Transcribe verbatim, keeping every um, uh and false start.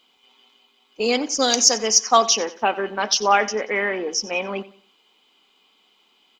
The influence of this culture covered much larger areas, mainly